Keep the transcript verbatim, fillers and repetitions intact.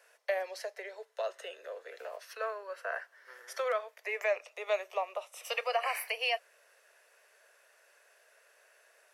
Um, och sätter ihop allting och vill ha flow och så här. Mm. Stora hopp, det är, väl, det är väldigt blandat. Så det är både hastighet